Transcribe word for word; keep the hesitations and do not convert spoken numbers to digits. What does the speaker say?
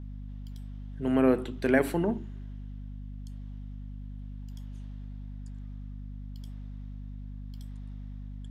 número de tu teléfono,